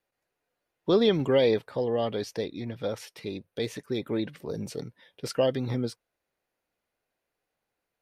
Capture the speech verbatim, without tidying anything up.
William Gray of Colorado State University basically agreed with Lindzen, describing him as